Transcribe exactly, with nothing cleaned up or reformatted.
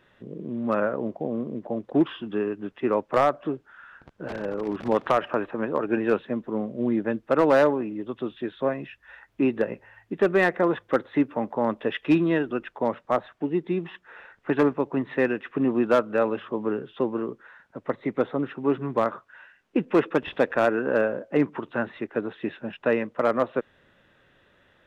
uma, um, um concurso de, de tiro ao prato. Uh, os motares também organizam sempre um, um evento paralelo e as outras associações idem. E também há aquelas que participam com tasquinhas, outros com espaços positivos, depois também para conhecer a disponibilidade delas sobre, sobre a participação nos Sabores no Barro. E depois para destacar uh, a importância que as associações têm para a nossa